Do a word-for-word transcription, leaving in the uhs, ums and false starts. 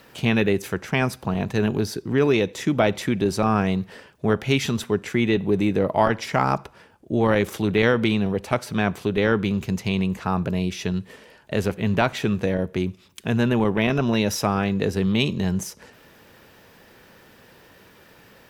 candidates for transplant. And it was really a two by two design where patients were treated with either R CHOP or a fludarabine, a rituximab fludarabine containing combination as an induction therapy. And then they were randomly assigned as a maintenance.